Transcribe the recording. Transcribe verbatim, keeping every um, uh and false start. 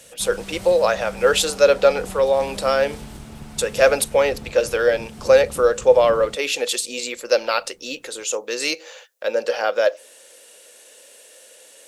for certain people. I have nurses that have done it for a long time. To Kevin's point, it's because they're in clinic for a twelve hour rotation. It's just easy for them not to eat because they're so busy. And then to have that